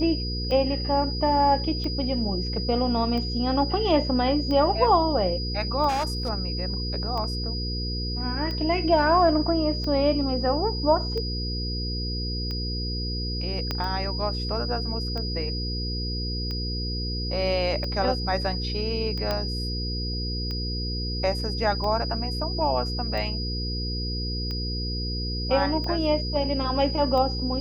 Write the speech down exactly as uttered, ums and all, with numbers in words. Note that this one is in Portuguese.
Ele, ele canta que tipo de música? Pelo nome assim eu não conheço, mas eu É, vou, ué. é gospel, amiga. É, é gospel. Ah, que legal. Eu não conheço ele, mas eu vou sim. E, ah, eu gosto de todas as músicas dele. É, Eu, aquelas mais antigas. Essas de agora também são boas também. eu não Mas as- conheço ele não, mas eu gosto muito.